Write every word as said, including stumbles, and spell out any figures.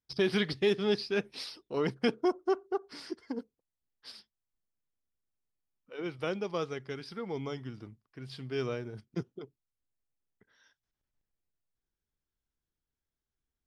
Patrick Graydon işte oynuyor. Evet ben de bazen karıştırıyorum ondan güldüm. Christian Bale aynen.